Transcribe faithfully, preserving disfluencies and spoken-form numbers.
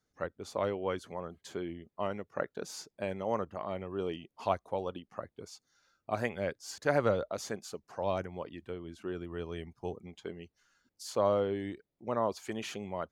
practice. I always wanted to own a practice, and I wanted to own a really high quality practice. I think that's to have a, a sense of pride in what you do is really, really important to me. So when I was finishing my